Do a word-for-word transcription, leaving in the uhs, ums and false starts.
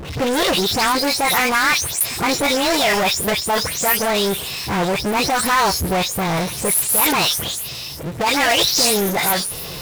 community challenges that are not unfamiliar with, with folks struggling uh, with mental health, with uh, systemic generations of